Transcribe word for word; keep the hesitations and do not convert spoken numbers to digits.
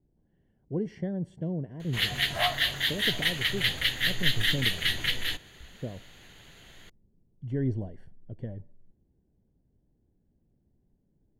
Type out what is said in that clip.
What is Sharon Stone adding to that? So that's a bad decision. That's what I'm concerned about. So, Jerry's life, okay?